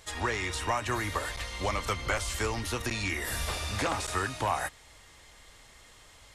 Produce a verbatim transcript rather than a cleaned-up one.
Raves Roger Ebert, one of the best films of the year, Gosford Park.